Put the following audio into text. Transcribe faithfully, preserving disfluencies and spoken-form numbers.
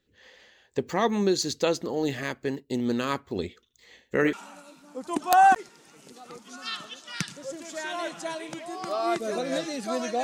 The problem is this doesn't only happen in Monopoly. Very.